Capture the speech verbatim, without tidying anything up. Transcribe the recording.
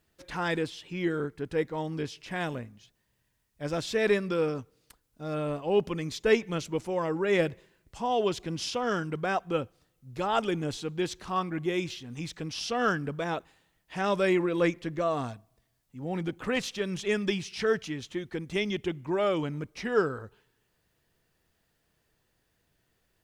Titus here to take on this challenge. As I said in the uh, opening statements before I read, Paul was concerned about the godliness of this congregation. He's concerned about how they relate to God. He wanted the Christians in these churches to continue to grow and mature.